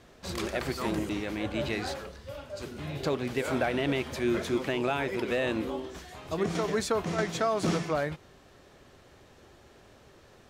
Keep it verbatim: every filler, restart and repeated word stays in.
Everything, the, I mean, D Js, it's a totally different dynamic to, to playing live with a band. And we saw, we saw Craig Charles on the plane.